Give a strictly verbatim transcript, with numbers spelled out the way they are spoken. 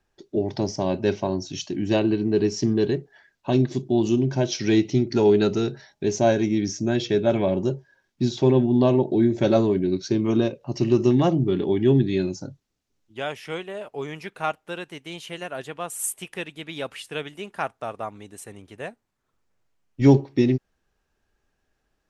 Orta saha, defans, işte üzerlerinde resimleri, hangi futbolcunun kaç ratingle oynadığı vesaire gibisinden şeyler vardı. Biz sonra bunlarla oyun falan oynuyorduk. Senin böyle hatırladığın var mı böyle? Oynuyor muydun ya da sen? Ya şöyle, oyuncu kartları dediğin şeyler acaba sticker gibi yapıştırabildiğin kartlardan mıydı seninki de? Yok, benim